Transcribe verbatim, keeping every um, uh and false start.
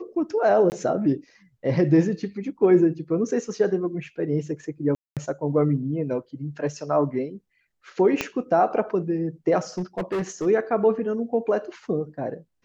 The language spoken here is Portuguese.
quanto ela, sabe? É desse tipo de coisa. Tipo, eu não sei se você já teve alguma experiência que você queria conversar com alguma menina ou queria impressionar alguém, foi escutar pra poder ter assunto com a pessoa e acabou virando um completo fã, cara.